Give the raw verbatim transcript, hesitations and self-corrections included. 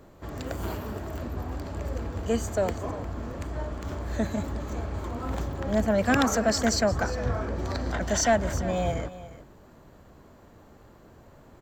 ゲスト皆様いかがお過ごしでしょうか。私はですね